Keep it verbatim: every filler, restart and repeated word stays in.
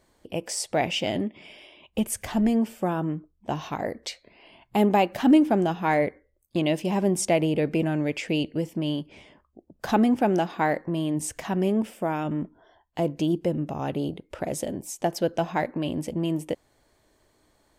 expression, it's coming from the heart. And by coming from the heart, you know, if you haven't studied or been on retreat with me, coming from the heart means coming from a deep embodied presence. That's what the heart means. It means that